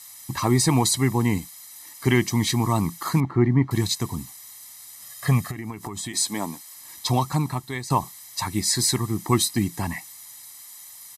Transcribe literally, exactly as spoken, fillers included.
다윗의 모습을 보니 그를 중심으로 한 큰 그림이 그려지더군. 큰 그림을 볼 수 있으면 정확한 각도에서 자기 스스로를 볼 수도 있다네.